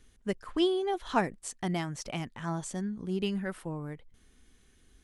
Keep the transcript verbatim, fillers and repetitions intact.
"The Queen of Hearts," announced Aunt Allison, leading her forward.